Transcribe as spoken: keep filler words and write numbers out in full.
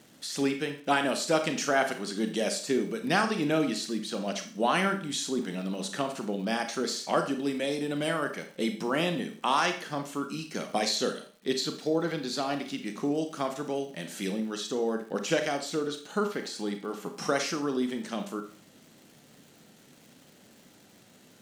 Sleeping? I know, stuck in traffic was a good guess too, but now that you know you sleep so much, why aren't you sleeping on the most comfortable mattress arguably made in America? A brand new iComfort Eco by Serta. It's supportive and designed to keep you cool, comfortable, and feeling restored. Or check out Serta's Perfect Sleeper for pressure-relieving comfort